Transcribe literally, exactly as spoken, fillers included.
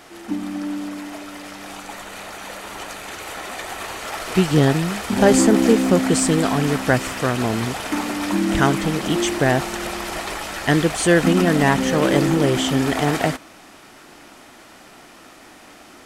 Begin by simply focusing on your breath for a moment, counting each breath and observing your natural inhalation and exhalation.